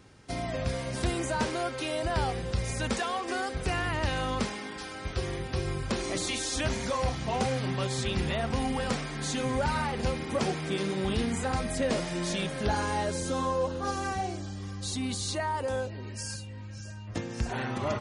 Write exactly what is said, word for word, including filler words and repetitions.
Things are looking up, so don't look down. And she should go home, but she never will. She'll ride her broken wings until she flies so high she shatters.